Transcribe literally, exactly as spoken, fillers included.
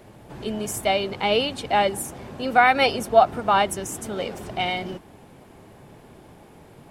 in this day and age, as the environment is what provides us to live, and